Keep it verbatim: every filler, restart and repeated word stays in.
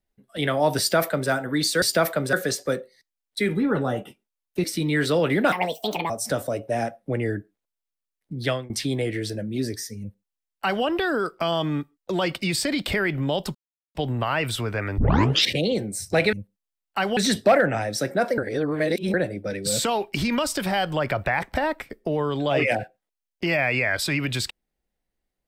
you know, all the stuff comes out and research stuff comes surfaced. But dude, we were like sixteen years old. You're not really thinking about stuff like that when you're young teenagers in a music scene. I wonder, um, like you said, he carried multiple knives with him and chains. Like it, I was just butter knives, like nothing he hurt anybody with. So he must have had like a backpack or like, oh, yeah. yeah, yeah. So he would just